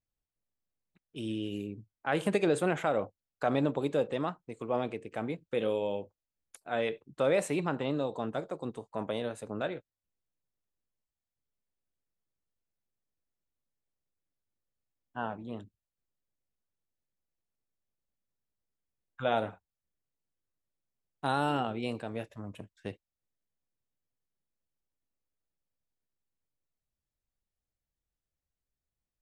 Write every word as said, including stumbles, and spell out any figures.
Y hay gente que le suena raro. Cambiando un poquito de tema, discúlpame que te cambie, pero eh, ¿todavía seguís manteniendo contacto con tus compañeros de secundario? Ah, bien, claro. Ah, bien, cambiaste mucho, sí.